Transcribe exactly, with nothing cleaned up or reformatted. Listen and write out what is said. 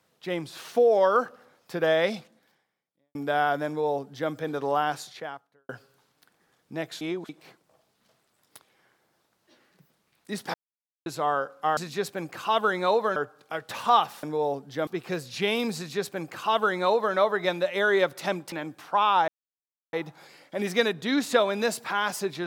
James four today, and uh, then we'll jump into the last chapter next week. These passages are, are has just been covering over and are, are tough, and we'll jump because James has just been covering over and over again the area of temptation and pride, and he's going to do so in this passage as